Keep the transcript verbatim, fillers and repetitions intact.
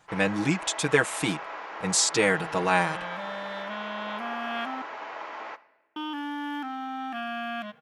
The men leaped to their feet and stared at the lad.